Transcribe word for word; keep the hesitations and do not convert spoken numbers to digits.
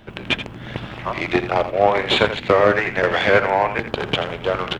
He did not want any sex authority. He never had on it. The Attorney General